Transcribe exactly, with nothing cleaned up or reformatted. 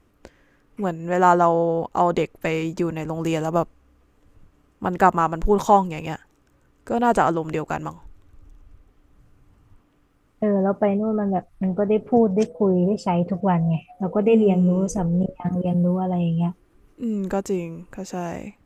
เหมือนเวลาเราเอาเด็กไปอยู่ในโรงเรียนแล้วแบบมันกลับมามันพูดคล่องอย่างเงี้ยก็น่าจะอารมณ์เดียวกันมั้งเออแล้วไปนู่นมันแบบมันก็ได้พูดได้คุยได้ใช้ทุกวันไงเราก็ได้อืเรียนรู้มสำเนียงเรียนรู้อะไรอย่างเงี้ยอืมก็จริงก็ใช่